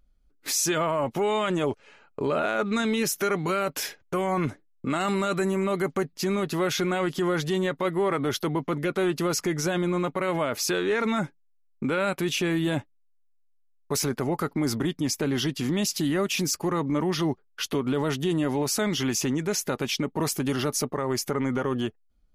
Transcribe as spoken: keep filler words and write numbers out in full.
«Все, понял. Ладно, мистер Бат, Тон, нам надо немного подтянуть ваши навыки вождения по городу, чтобы подготовить вас к экзамену на права, все верно?» «Да», — отвечаю я. После того, как мы с Бритни стали жить вместе, я очень скоро обнаружил, что для вождения в Лос-Анджелесе недостаточно просто держаться правой стороны дороги.